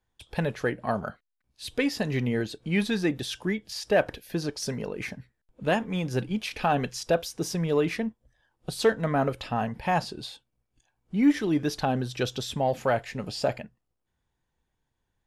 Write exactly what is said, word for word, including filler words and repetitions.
Penetrate armor. Space Engineers uses a discrete stepped physics simulation. That means that each time it steps the simulation, a certain amount of time passes. Usually this time is just a small fraction of a second.